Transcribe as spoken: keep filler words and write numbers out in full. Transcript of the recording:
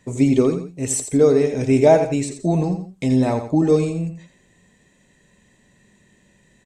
Viroj esplore rigardis unu en la okulojn.